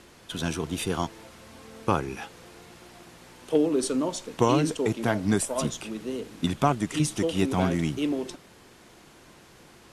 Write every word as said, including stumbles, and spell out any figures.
Sous un jour différent, Paul. Paul est agnostique. Il parle du Christ qui est en lui.